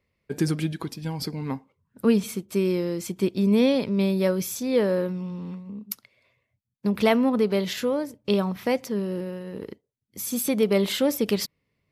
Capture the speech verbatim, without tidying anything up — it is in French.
tes objets du quotidien en seconde main. Oui, c'était, euh, c'était inné, mais il y a aussi euh, donc l'amour des belles choses. Et en fait, euh, si c'est des belles choses, c'est qu'elles sont